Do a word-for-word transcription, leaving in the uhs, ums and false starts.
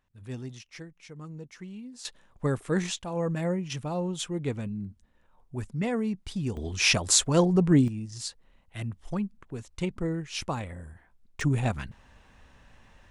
the village church among the trees, where first our marriage vows were given, with merry peals shall swell the breeze, and point with taper spire to heaven.